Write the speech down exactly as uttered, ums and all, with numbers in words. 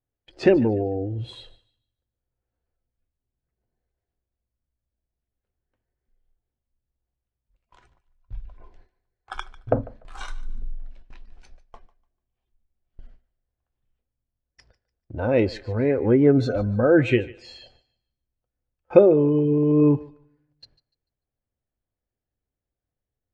Timberwolves. Nice. Grant Williams Emergent. Ho!